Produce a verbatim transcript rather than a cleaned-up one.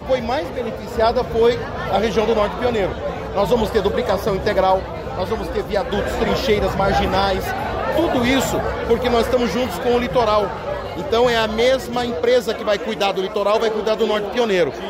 Foi mais beneficiada foi a região do Norte Pioneiro. Nós vamos ter duplicação integral, nós vamos ter viadutos, trincheiras, marginais, tudo isso porque nós estamos juntos com o litoral. Então é a mesma empresa que vai cuidar do litoral, vai cuidar do Norte Pioneiro.